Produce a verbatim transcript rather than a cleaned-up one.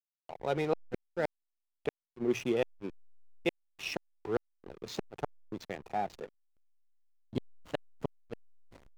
I mean, Mouchier and it shot brilliantly. The cinematography was fantastic.